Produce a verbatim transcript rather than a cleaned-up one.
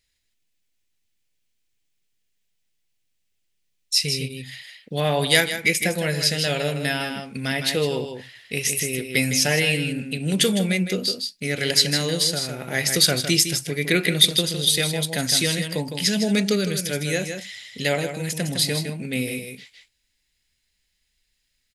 Sí, wow, ya esta conversación la verdad me ha, me ha hecho este, pensar en, en muchos momentos eh, relacionados a, a estos artistas, porque creo que nosotros asociamos canciones con quizás momentos de nuestra vida y la verdad con esta emoción me,